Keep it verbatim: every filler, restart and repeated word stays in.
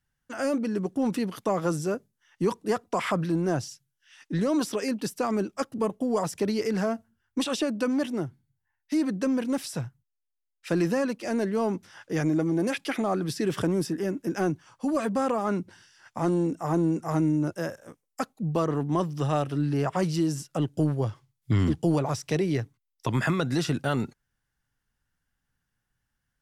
الآن باللي بيقوم فيه بقطاع غزة يقطع حبل الناس. اليوم إسرائيل بتستعمل أكبر قوة عسكرية إلها مش عشان تدمرنا، هي بتدمر نفسها. فلذلك أنا اليوم يعني لما نحكي إحنا على اللي بيصير في خان يونس الآن هو عبارة عن عن عن عن أكبر مظهر لعجز القوة م. القوة العسكرية. طب محمد، ليش الآن